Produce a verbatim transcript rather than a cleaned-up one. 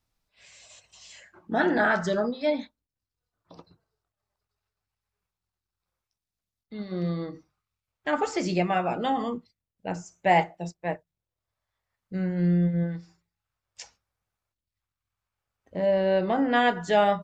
Mannaggia, non mi viene. Mm. No, forse si chiamava. No, non. Aspetta, aspetta. Mm. Eh, mannaggia.